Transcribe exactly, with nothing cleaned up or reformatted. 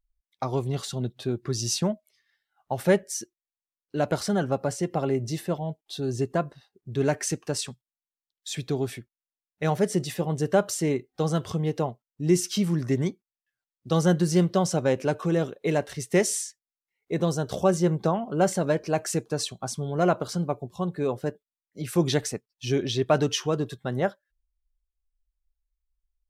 à revenir sur notre position, en fait, la personne, elle va passer par les différentes étapes de l'acceptation suite au refus. Et en fait, ces différentes étapes, c'est dans un premier temps l'esquive ou le déni. Dans un deuxième temps, ça va être la colère et la tristesse. Et dans un troisième temps, là, ça va être l'acceptation. À ce moment-là, la personne va comprendre que, en fait, il faut que j'accepte. Je n'ai pas d'autre choix de toute manière.